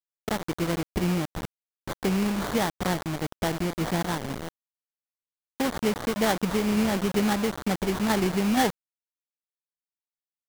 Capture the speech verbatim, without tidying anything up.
di divertirmi a праздновать победы заранее. После суда, где меня, видимо, лично признали виновным,